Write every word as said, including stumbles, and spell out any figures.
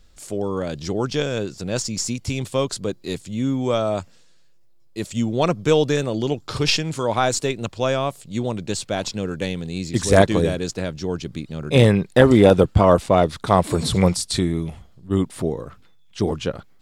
for uh, Georgia. It's an S E C team, folks, but if you uh, if you want to build in a little cushion for Ohio State in the playoff, you want to dispatch Notre Dame, and the easiest exactly. way to do that is to have Georgia beat Notre Dame. And every other Power Five conference wants to root for Georgia.